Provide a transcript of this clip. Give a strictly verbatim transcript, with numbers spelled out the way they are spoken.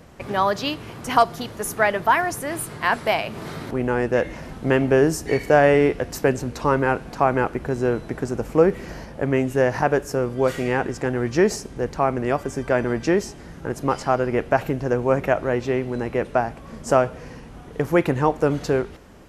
Technology to help keep the spread of viruses at bay. We know that members, if they spend some time out, time out because of, because of the flu, it means their habits of working out is going to reduce, their time in the office is going to reduce, and it's much harder to get back into their workout regime when they get back. So if we can help them to